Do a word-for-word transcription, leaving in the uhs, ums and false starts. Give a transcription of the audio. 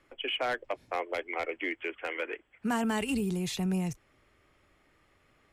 aztán meg már a gyűjtő szenvedély. Már-már irigylésre mélt.